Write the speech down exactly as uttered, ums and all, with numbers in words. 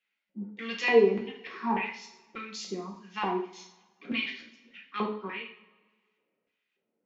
Blodeuyn, pares, bownsio, ddaeth, cnicht, alpau.